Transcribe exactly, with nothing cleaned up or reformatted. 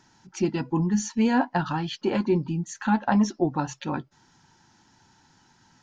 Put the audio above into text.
Als Offizier der Bundeswehr erreichte er den Dienstgrad eines Oberstleutnants.